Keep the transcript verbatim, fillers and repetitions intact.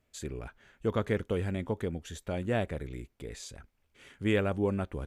joka kertoi hänen kokemuksistaan jääkäriliikkeessä. Vielä vuonna tuhatyhdeksänsataayhdeksänkymmentäkolme